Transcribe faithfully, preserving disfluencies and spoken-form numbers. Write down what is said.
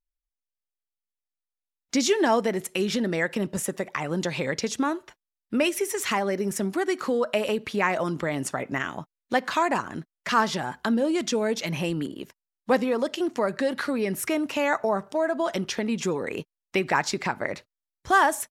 Did you know that it's Asian American and Pacific Islander Heritage Month? Macy's is highlighting some really cool A A P I-owned brands right now, like Cardon, Kaja, Amelia George, and Hey Meave. Whether you're looking for a good Korean skincare or affordable and trendy jewelry, they've got you covered. Plus,